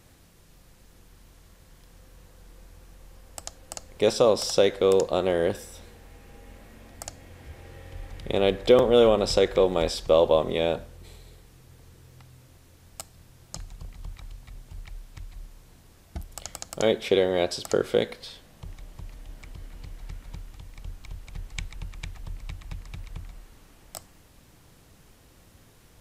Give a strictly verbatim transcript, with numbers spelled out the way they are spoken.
I guess I'll cycle Unearth. And I don't really want to cycle my Spellbomb yet. Alright, Chittering Rats is perfect.